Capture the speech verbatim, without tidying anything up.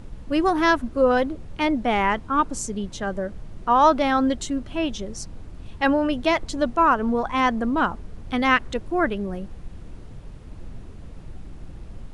We will have good and bad opposite each other, all down the two pages, and when we get to the bottom we'll add them up and act accordingly.